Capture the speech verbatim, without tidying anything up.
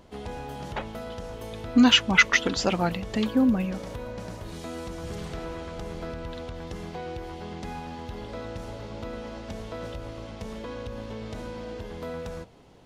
Нашу Машку, что ли, взорвали? Да ё-моё.